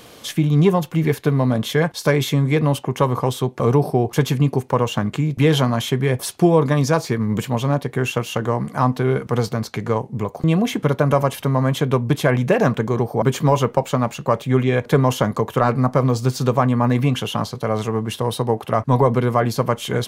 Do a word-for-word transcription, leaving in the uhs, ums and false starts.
z chwili niewątpliwie w tym momencie staje się jedną z kluczowych osób ruchu przeciwników Poroszenki, bierze na siebie współorganizację, być może nawet jakiegoś szerszego antyprezydenckiego bloku. Nie musi pretendować w tym momencie do bycia liderem tego ruchu, być może poprze na przykład Julię Tymoszenko, która na pewno zdecydowanie ma największe szanse teraz, żeby być tą osobą, która mogłaby rywalizować z